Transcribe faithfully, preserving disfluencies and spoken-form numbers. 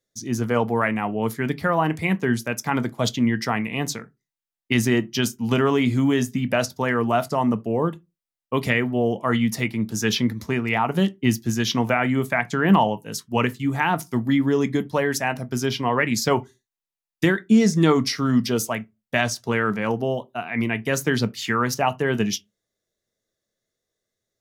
is available right now. Well, if you're the Carolina Panthers, that's kind of the question you're trying to answer. Is it just literally who is the best player left on the board? Okay, well, are you taking position completely out of it? Is positional value a factor in all of this? What if you have three really good players at that position already? So there is no true just like best player available. I mean, I guess there's a purist out there that is